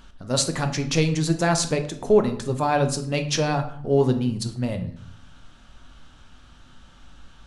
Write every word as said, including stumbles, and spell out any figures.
and thus the country changes its aspect according to the violence of nature or the needs of men.